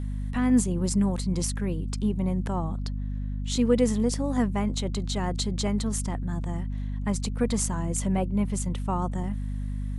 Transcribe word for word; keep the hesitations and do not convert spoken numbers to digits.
Pansy was not indiscreet, even in thought. She would as little have ventured to judge her gentle stepmother as to criticize her magnificent father.